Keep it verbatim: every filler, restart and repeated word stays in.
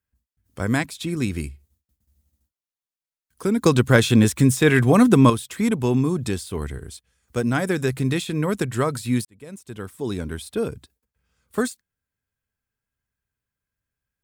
by Max G. Levy. Clinical depression is considered one of the most treatable mood disorders, but neither the condition nor the drugs used against it are fully understood. First,